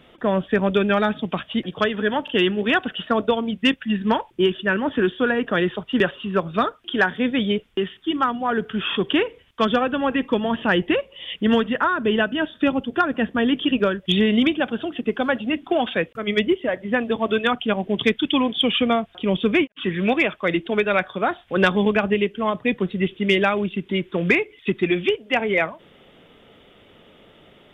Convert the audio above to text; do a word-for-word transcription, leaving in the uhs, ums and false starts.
Quand ces randonneurs-là sont partis, il croyait vraiment qu'il allait mourir parce qu'il s'est endormi d'épuisement. Et finalement, c'est le soleil, quand il est sorti vers six heures vingt, qui l'a réveillé. Et ce qui m'a, moi, le plus choqué, quand j'aurais demandé comment ça a été, ils m'ont dit « Ah, ben il a bien souffert en tout cas avec un smiley qui rigole ». J'ai limite l'impression que c'était comme un dîner de con en fait. Comme il me dit, c'est la dizaine de randonneurs qu'il a rencontrés tout au long de son chemin qui l'ont sauvé. Il s'est vu mourir quand il est tombé dans la crevasse. On a re-regardé les plans après pour essayer d'estimer là où il s'était tombé. C'était le vide derrière.